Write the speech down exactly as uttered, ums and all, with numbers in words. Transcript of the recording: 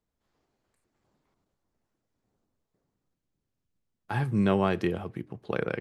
I have no idea how people play that